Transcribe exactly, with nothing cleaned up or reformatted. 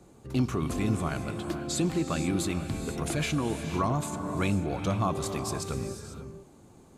Improve the environment simply by using the professional Graf rainwater harvesting system.